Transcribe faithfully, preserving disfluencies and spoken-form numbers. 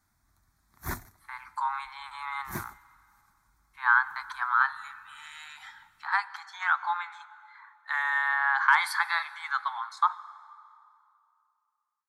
في الكوميدي منه في عندك يا معلم ايه، في حاجات كتيرة كوميدي. آه عايز حاجة جديدة طبعا صح؟